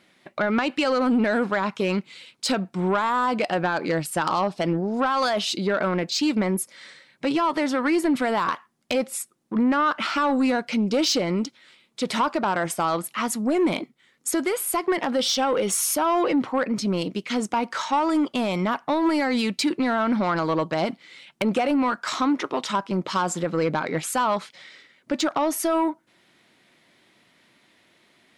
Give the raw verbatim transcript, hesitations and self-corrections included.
or it might be a little nerve-wracking to brag about yourself and relish your own achievements. But y'all, there's a reason for that. It's not how we are conditioned to talk about ourselves as women. So this segment of the show is so important to me because by calling in, not only are you tooting your own horn a little bit and getting more comfortable talking positively about yourself, but you're also